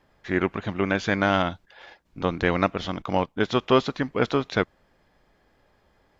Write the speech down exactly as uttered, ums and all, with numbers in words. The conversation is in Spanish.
Si, por ejemplo, una escena donde una persona, como esto, todo este tiempo, esto se